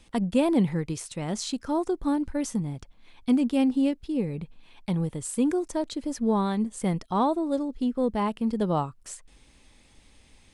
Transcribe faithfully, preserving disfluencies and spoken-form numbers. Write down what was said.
Again in her distress, she called upon Percinet, and again he appeared, and with a single touch of his wand sent all the little people back into the box.